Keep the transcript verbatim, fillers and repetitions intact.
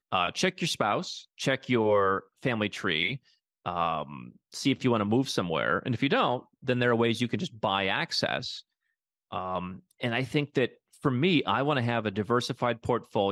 uh, check your spouse, check your family tree, um, see if you want to move somewhere. And if you don't, then there are ways you can just buy access. Um, and I think that for me, I want to have a diversified portfolio.